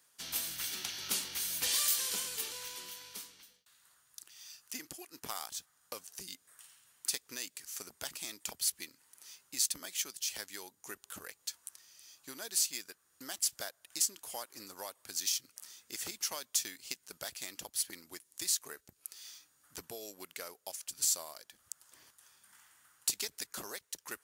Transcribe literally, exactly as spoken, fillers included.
The important part of the technique for the backhand topspin is to make sure that you have your grip correct. You'll notice here that Matt's bat isn't quite in the right position. If he tried to hit the backhand topspin with this grip, the ball would go off to the side. To get the correct grip